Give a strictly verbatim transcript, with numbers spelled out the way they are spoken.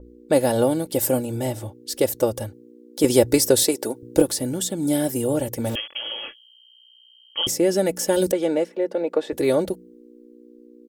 «Μεγαλώνω και φρονιμεύω», σκεφτόταν, και η διαπίστωσή του προξενούσε μια αδιόρατη μελαγχολία. Πλησίαζαν εξάλλου τα γενέθλια των εικοσιτριών του